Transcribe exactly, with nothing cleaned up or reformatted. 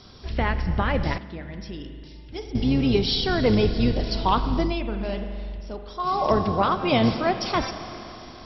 Fax buyback guarantee. This beauty is sure to make you the talk of the neighborhood, so call or drop in for a test